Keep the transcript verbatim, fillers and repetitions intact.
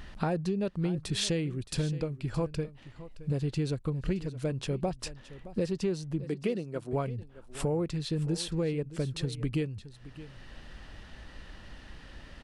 I do not mean to say, returned Don Quixote, that it is a complete adventure, but that it is the beginning of one, for it is in this way adventures begin.